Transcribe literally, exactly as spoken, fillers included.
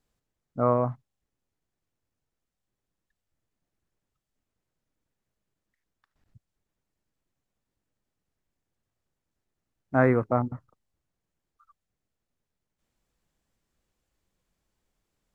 اه. ايوه فاهمك.